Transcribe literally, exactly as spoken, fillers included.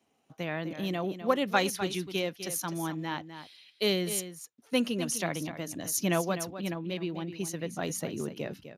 there and, you know, what advice would you give to someone that is thinking of starting a business? You know, what's, you know, maybe one piece of advice that you would give?